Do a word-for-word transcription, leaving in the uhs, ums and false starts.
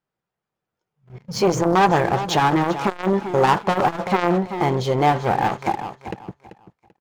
She is the mother of John Elkann, Lapo Elkann, and Ginevra Elkann.